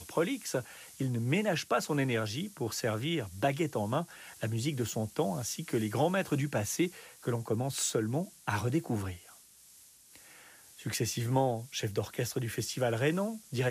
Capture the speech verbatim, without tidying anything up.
prolixe, il ne ménage pas son énergie pour servir baguette en main la musique de son temps ainsi que les grands maîtres du passé que l'on commence seulement à redécouvrir. Successivement chef d'orchestre du Festival Rhénan, directeur